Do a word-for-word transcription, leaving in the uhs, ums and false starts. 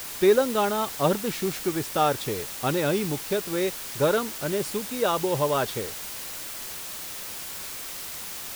તેલંગાણા અર્ધ શુષ્ક વિસ્તાર છે અને અહીં મુખ્યત્વે ગરમ અને સૂકી આબોહવા છે.